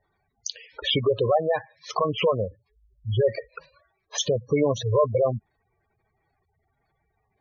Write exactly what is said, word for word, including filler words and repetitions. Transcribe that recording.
Przygotowania skończone, rzekł, wstępując w obręb